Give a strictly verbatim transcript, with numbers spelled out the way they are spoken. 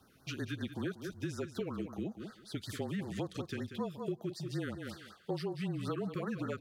et de découverte des acteurs locaux, ceux qui font vivre votre territoire au quotidien. Aujourd'hui, nous allons parler de la